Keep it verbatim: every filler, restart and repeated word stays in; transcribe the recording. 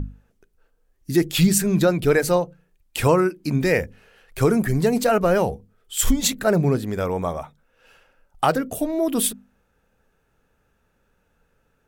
이제 기승전결에서 결인데 결은 굉장히 짧아요. 순식간에 무너집니다. 로마가. 아들 콤모두스